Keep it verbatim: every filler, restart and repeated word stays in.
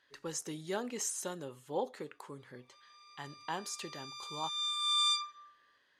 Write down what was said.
It was the youngest son of Volkert Coornhert, an Amsterdam clock.